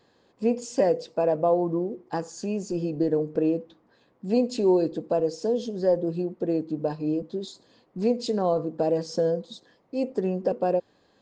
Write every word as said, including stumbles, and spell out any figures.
vinte e sete para Bauru, Assis e Ribeirão Preto, vinte e oito para São José do Rio Preto e Barretos, vinte e nove para Santos e trinta para